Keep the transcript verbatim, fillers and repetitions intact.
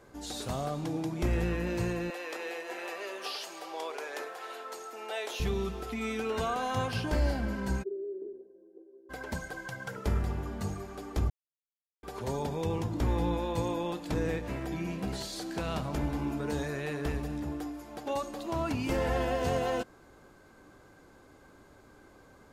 Samuješ more, neću ti lažem. Koliko te iskam bre, od tvoje